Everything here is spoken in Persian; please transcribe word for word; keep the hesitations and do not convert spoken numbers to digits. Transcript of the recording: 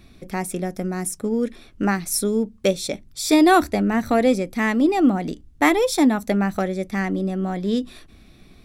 تحصیلات مذکور محسوب بشه. شناخت مخارج تأمین مالی. برای شناخت مخارج تأمین مالی